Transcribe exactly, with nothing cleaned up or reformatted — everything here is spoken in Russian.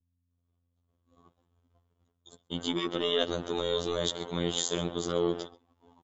И тебе приятно, думаю, знаешь, как мою сестренку зовут.